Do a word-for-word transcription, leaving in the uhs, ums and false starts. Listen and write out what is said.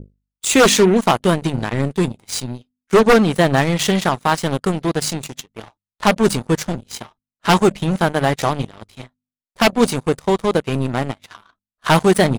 确实无法断定男人对你的心意。如果你在男人身上发现了更多的兴趣指标，他不仅会冲你笑，还会频繁的来找你聊天。他不仅会偷偷的给你买奶茶，还会在你